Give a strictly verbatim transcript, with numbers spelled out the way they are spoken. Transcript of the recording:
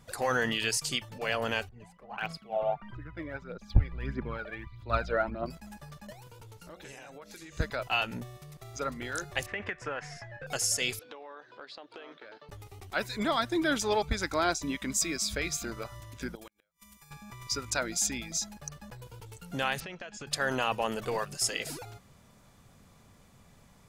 corner and you just keep wailing at his glass wall. The good thing is a sweet lazy boy that he flies around on. Okay, yeah. Now what did he pick up? Um, is that a mirror? I think it's a, a safe door or something. Okay. I th no, I think there's a little piece of glass and you can see his face through the through the window. So that's how he sees. No, I think that's the turn knob on the door of the safe.